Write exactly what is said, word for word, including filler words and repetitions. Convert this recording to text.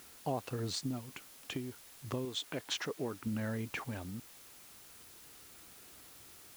Author's note to those extraordinary twin.